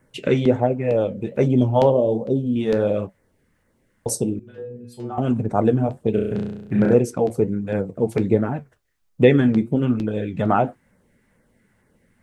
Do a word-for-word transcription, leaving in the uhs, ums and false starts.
مش اي حاجه باي مهاره او اي اصل سوق العمل بتتعلمها في المدارس او في ال- او في الجامعات. دايما بيكون الجامعات